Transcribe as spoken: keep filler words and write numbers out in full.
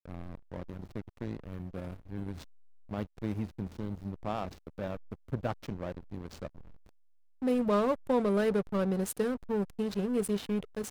uh, by the Undersecretary, and uh, who was made clear his concerns in the past about the production rate of U S submarines. Meanwhile, former Labor Prime Minister Paul Keating has issued a